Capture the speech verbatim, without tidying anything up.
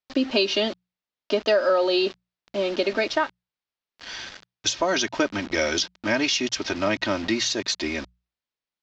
be patient, get there early, and get a great shot. As far as equipment goes, Maddie shoots with a Nikon D sixty and